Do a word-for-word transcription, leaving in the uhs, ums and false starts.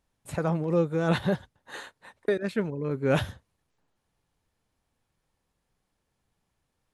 猜到摩洛哥了。对，那是摩洛哥。